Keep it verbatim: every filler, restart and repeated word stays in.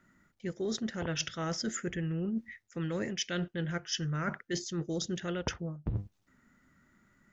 Die Rosenthaler Straße führte nun vom neu entstandenen Hack'schen Markt bis zum Rosenthaler Tor.